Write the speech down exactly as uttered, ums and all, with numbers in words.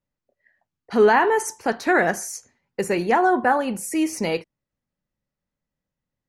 "Pelamis platurus" is a yellow-bellied sea snake